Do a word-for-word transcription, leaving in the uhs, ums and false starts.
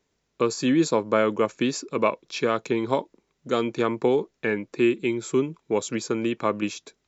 A series of biographies about Chia Keng Hock Gan Thiam Poh and Tay Eng Soon was recently published